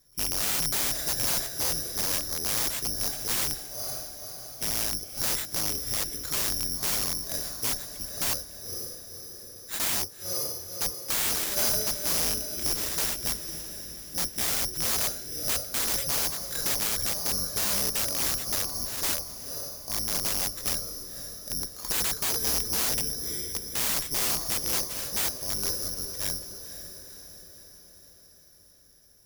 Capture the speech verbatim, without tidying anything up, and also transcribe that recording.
He was arrested for harassing his agent, and his estate had to calm him down as best he could. So, the boss paid his assistant with the idea that Oswald's cover had been borrowed by Oswald himself on November tenth, and the critical ingredient Oswald had not slept on November tenth.